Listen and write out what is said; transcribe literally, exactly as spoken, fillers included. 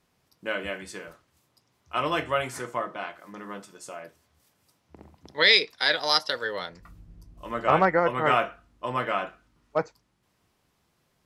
No, yeah, me too. I don't like running so far back. I'm gonna run to the side. Wait, I lost everyone. Oh my god. Oh my god. Oh my god. Oh my god. What?